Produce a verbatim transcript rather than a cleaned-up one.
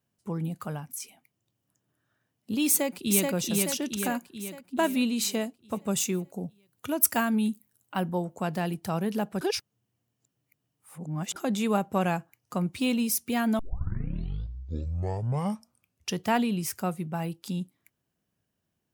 wspólnie kolację. Lisek i jego siostrzyczka bawili się po posiłku klockami albo układali tory dla pociągu. Chodziła pora kąpieli z pianą. Mama? Czytali Liskowi bajki.